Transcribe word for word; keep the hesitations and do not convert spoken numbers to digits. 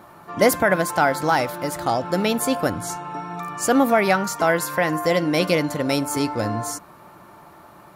This part of a star's life is called the main sequence. Some of our young star's friends didn't make it into the main sequence.